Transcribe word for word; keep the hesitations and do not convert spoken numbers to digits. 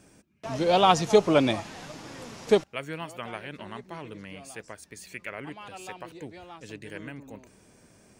violence fépp la ne. La violence dans l'arène, on en parle, mais c'est pas spécifique à la lutte, c'est partout. Et je dirais même contre